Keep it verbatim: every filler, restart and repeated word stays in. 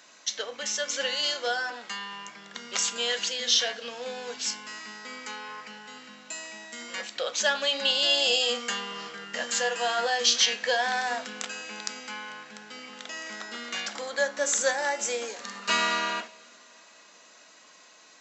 чтобы со взрывом бессмертие шагнуть. Но в тот самый миг, как сорвалась чека, откуда-то сзади